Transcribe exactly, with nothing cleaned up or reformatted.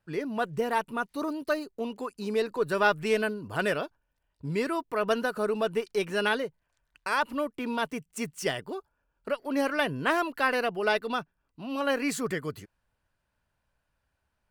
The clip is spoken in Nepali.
ले मध्यरातमा तुरुन्तै उनको इमेलको जवाफ दिएनन् भनेर मेरो प्रबन्धकहरूमध्ये एकजनाले आफ्नो टिममाथि चिच्याएको र उनीहरूलाई नाम काढेर बोलाएकोमा मलाई रिस उठेको थियो।